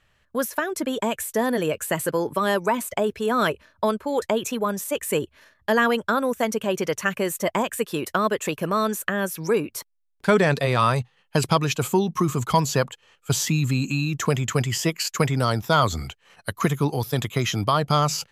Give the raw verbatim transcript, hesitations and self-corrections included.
was found to be externally accessible via REST A P I on port eighty-one sixty, allowing unauthenticated attackers to execute arbitrary commands as root. Codant A I has published a full proof of concept for C V E twenty twenty-six dash twenty-nine thousand, a critical authentication bypass